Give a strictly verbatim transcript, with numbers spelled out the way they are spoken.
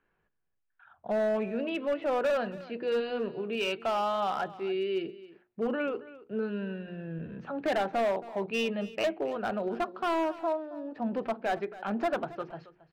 어, 유니버셜은 지금 우리 애가 아직 모르는 상태라서 거기는 빼고 나는 오사카 성 정도밖에 아직 안 찾아봤어, 사실.